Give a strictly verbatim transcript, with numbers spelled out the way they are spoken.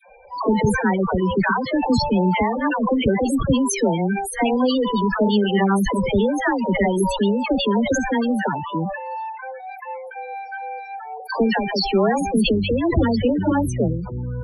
compensare qualificato e custodia interna a completa disposizione. Saremo lieti di fornirvi la nostra esperienza anche per allestimenti o piani personalizzati. Contattaci ora su LinkedIn per altre informazioni.